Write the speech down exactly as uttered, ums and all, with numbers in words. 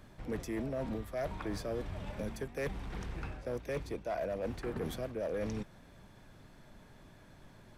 mười chín nó bùng phát từ sau trước Tết, sau Tết hiện tại là vẫn chưa kiểm soát được nên